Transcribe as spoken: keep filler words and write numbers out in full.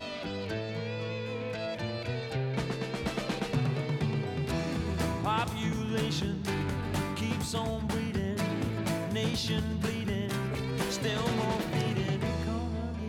Population keeps on breeding, nation bleeding, still more bleeding.